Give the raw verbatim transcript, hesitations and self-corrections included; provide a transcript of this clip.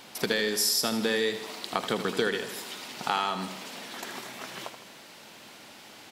Today is Sunday, October thirtieth. Um,